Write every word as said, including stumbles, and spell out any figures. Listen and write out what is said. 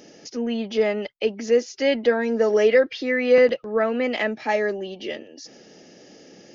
legion existed during the later period Roman Empire legions.